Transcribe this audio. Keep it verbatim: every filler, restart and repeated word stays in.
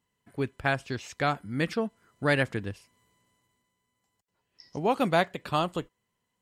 with Pastor Scott Mitchell right after this. Welcome back to Conflict